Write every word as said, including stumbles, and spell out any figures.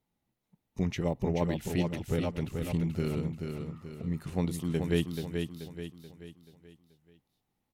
pun ceva, probabil filtru pe ăla, pentru că fiind un microfon destul de vechi,